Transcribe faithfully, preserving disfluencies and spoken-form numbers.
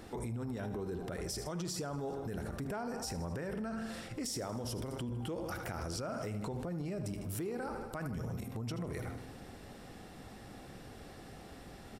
in ogni angolo del paese. Oggi siamo nella capitale, siamo a Berna e siamo soprattutto a casa e in compagnia di Vera Pagnoni. Buongiorno Vera.